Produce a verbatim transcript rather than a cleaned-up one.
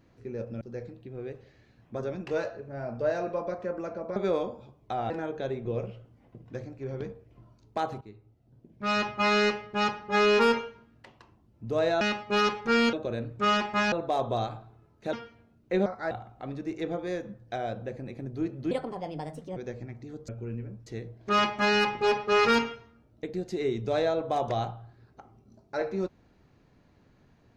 স্কেলে আপনারা দেখেন কিভাবে বাজাবেন। দয়াল বাবা কেবলা কাবাবেও আয়নার কারিগর দেখেন কিভাবে পা থেকে দয়াল করেন বাবা আমি যদি এভাবে দেখেন এখানে দুই দুই রকম ভাবে আমি বাজাচ্ছি কিভাবে দেখেন একটি হচ্ছে করে নেবেন একটি হচ্ছে এই দয়াল বাবা আরেকটি